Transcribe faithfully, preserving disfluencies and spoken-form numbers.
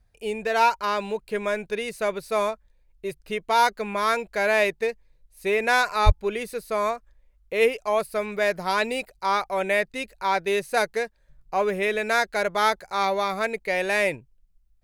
इन्दिरा आ मुख्यमंत्री सभ सँ इस्तीफाक मांग करैत सेना आ पुलिस सँ एहि असंवैधानिक आ अनैतिक आदेशक अवहेलना करबाक आह्वान कयलनि।